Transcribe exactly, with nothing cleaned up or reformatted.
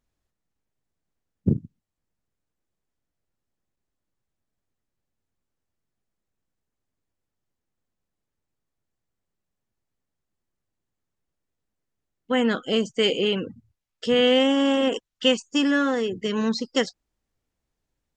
Bueno, este, em, ¿qué, qué estilo de, de música